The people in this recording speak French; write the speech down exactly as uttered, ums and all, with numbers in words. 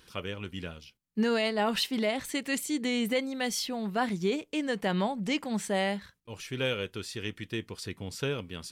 travers le village. Noël à Orschwiller, c'est aussi des animations variées et notamment des concerts. Orschwiller est aussi réputé pour ses concerts, bien sûr.